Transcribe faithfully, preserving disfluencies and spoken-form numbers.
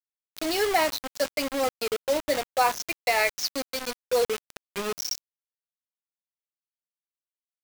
Can you imagine something more beautiful than a plastic bag swimming in golden rays?